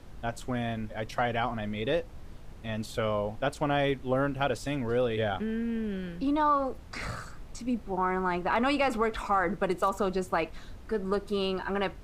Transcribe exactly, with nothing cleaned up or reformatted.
That's when I tried out and I made it. And so that's when I learned how to sing, really. Yeah. Mm. You know, to be born like that. I know you guys worked hard, but it's also just like good looking. I'm going to